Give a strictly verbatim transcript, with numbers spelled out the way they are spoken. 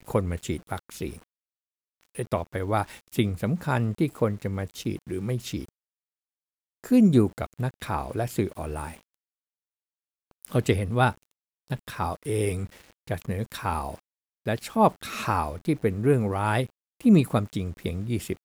คนมาฉีดวัคซีนได้ตอบไปว่าสิ่งสำคัญที่คนจะมาฉีดหรือไม่ฉีดขึ้นอยู่กับนักข่าวและสื่อออนไลน์เราจะเห็นว่านักข่าวเองจะเสนอข่าวและชอบข่าวที่เป็นเรื่องร้ายที่มีความจริงเพียง ยี่สิบ